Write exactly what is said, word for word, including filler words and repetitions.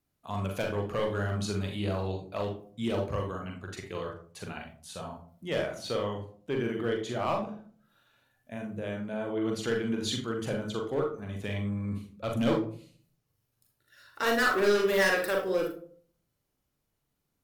on the federal programs and the E L, E L program in particular tonight. So yeah, so they did a great job. And then uh, we went straight into the superintendent's report. Anything of note? Uh, not really. We had a couple of